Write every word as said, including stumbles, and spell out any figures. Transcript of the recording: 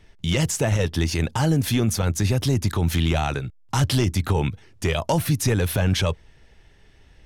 Jetzt erhältlich in allen vierundzwanzig Athletikum-Filialen. Athletikum, der offizielle Fanshop